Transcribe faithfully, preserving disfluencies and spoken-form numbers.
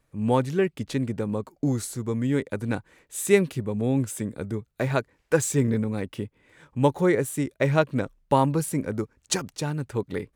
Modular ꯀꯤꯆꯟꯒꯤꯗꯃꯛ ꯎ-ꯁꯨꯕ ꯃꯤꯑꯣꯏ ꯑꯗꯨꯅ ꯁꯦꯝꯈꯤꯕ ꯃꯑꯣꯡꯁꯤꯡ ꯑꯗꯨ ꯑꯩꯍꯥꯛ ꯇꯁꯦꯡꯅ ꯅꯨꯡꯉꯥꯏꯈꯤ ꯫ ꯃꯈꯣꯏ ꯑꯁꯤ ꯑꯩꯍꯥꯛꯅ ꯄꯥꯝꯕꯁꯤꯡ ꯑꯗꯨ ꯆꯞ ꯆꯥꯅ ꯊꯣꯛꯂꯦ ꯫